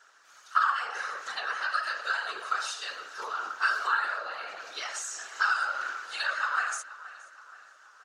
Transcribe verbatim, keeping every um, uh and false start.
Hi, I have like a burning question. Um, fire away. Yes. Um, you know how I